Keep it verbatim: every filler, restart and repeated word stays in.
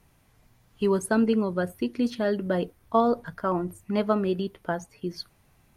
He was something of a sickly child by all accounts, never made it past his